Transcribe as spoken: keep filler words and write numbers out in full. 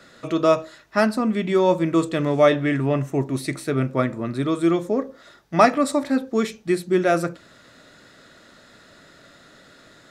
To the hands-on video of Windows ten Mobile build one four two six seven point one zero zero four. Microsoft has pushed this build as a